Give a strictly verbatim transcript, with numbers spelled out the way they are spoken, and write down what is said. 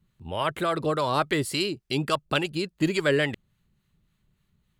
మాట్లాడుకోవడం ఆపేసి ఇంక పనికి తిరిగి వెళ్ళండి!